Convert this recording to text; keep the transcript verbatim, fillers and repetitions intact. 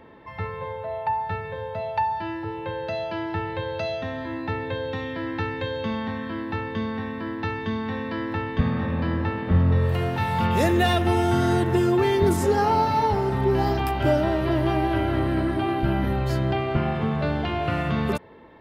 And I would the wings of blackbirds.